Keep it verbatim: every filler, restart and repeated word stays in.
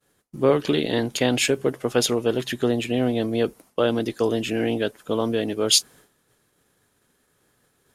Berkeley, and Ken Shepard, Professor of Electrical Engineering and Biomedical Engineering at Columbia University.